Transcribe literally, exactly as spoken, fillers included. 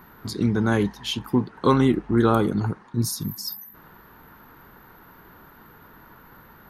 In the night, she could only rely on her instincts.